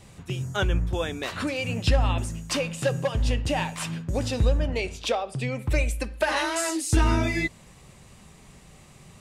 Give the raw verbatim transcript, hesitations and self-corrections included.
the unemployment. Creating jobs takes a bunch of tax, which eliminates jobs, dude. Face the facts. I'm sorry.